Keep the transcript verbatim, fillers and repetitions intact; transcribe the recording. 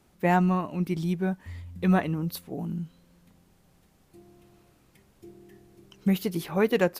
Wärme und die Liebe immer in uns wohnen. Ich möchte dich heute dazu